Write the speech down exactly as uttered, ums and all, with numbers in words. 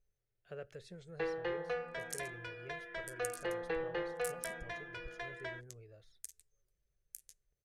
Adaptacions necessàries que creguin adients per realitzar les proves en el supòsit de persones disminuïdes.